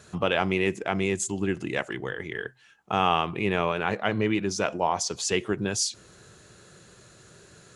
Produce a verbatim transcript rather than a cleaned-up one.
But I mean, it's, I mean, it's literally everywhere here. Um, you know, and I, I, maybe it is that loss of sacredness